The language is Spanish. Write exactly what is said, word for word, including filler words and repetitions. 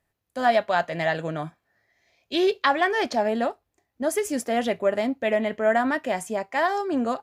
todavía pueda tener alguno. Y hablando de Chabelo, no sé si ustedes recuerden, pero en el programa que hacía cada domingo